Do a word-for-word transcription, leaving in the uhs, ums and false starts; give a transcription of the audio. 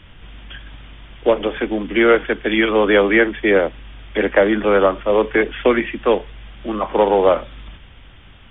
Cuando se cumplió ese periodo de audiencia, el Cabildo de Lanzarote solicitó una prórroga